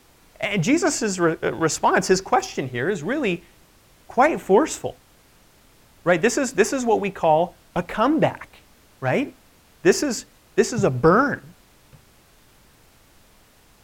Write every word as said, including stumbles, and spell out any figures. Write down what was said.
And Jesus' re- response, his question here, is really quite forceful. Right? This is this is what we call a comeback, right? This is this is a burn.